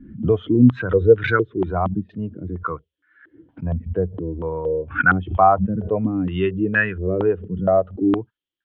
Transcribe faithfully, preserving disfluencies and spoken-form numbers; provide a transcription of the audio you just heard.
do slunce rozevřel svůj zápisník a řekl: Nechte toho, náš páter to má jedinej v hlavě v pořádku